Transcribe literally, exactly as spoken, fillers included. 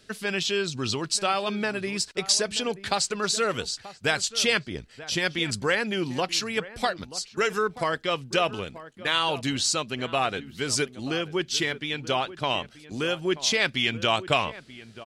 finishes, resort-style amenities, exceptional customer service. That's Champion. Champion's brand new luxury apartments. River Park of Dublin. Now do something about it. Visit live with champion dot com. live with champion dot com.